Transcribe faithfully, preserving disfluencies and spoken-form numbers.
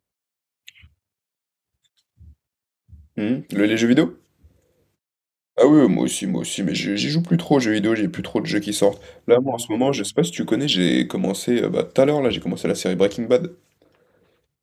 Mhm. Le- les jeux vidéo? Ah oui, moi aussi, moi aussi, mais je- j'y joue plus trop aux jeux vidéo, j'ai plus trop de jeux qui sortent. Là, moi, en ce moment, je sais pas si tu connais, j'ai commencé, euh, bah, tout à l'heure, là, j'ai commencé la série Breaking Bad.